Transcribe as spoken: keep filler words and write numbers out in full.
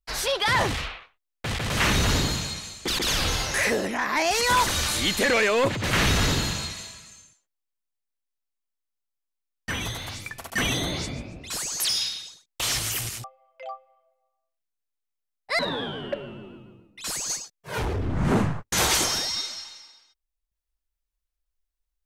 くらえよ。見てろよ。